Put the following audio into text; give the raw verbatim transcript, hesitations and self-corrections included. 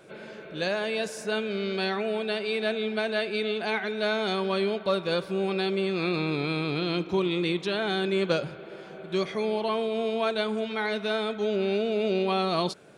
لا يسمعون إلى الملأ الأعلى ويقذفون من كل جانب دحورا ولهم عذاب واصب.